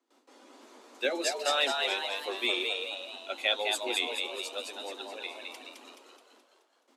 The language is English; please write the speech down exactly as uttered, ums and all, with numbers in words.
There was a time when, for me, a camel's whinny was nothing more than whinny.